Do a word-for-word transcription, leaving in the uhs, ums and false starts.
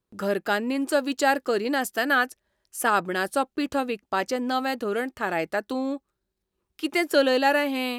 घरकान्नींचो विचार करिनासतनाच साबणाचो पिठो विकपाचें नवें धोरण थारायता तूं? कितें चलयलां रे हें?